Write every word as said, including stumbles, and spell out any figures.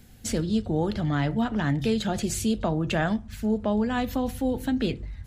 紹伊古同埋烏克蘭基礎設施部長庫布拉科夫分別